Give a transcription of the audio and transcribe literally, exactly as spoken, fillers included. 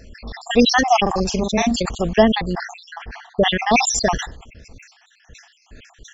risalta la contingenza problema di la